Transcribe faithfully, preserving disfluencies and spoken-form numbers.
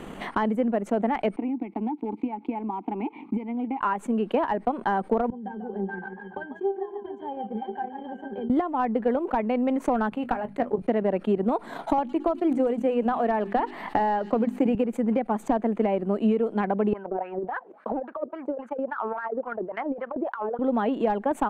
Antigen പരിശോധന എത്രയും പെട്ടെന്ന് പൂർത്തിയാക്കിയാൽ മാത്രമേ ജനങ്ങളുടെ ആശങ്കയ്ക്ക് അല്പം കുറവുണ്ടാകൂ എന്നാണ്. കൊഞ്ചിയം ഗ്രാമപഞ്ചായത്തിന് കഴിഞ്ഞ ദിവസം എല്ലാ വാർഡുകളും കണ്ടെയ്ൻമെന്റ് സോണാക്കി കളക്ടർ ഉത്തരവിറക്കിയിരുന്നു. ഹോർട്ടികോപ്പിൽ ജോലി ചെയ്യുന്ന ഒരാൾക്ക് കോവിഡ് സ്ഥിരീകരിച്ചതിന്റെ പശ്ചാത്തലത്തിലായിരുന്നു ഈ ഒരു നടപടി എന്ന് പറയുന്നത്. ഹോർട്ടികോപ്പിൽ ജോലി ചെയ്യുന്ന ആളായതുകൊണ്ട് തന്നെ നിരവധി ആളുകളുമായി ഇയാൾക്ക്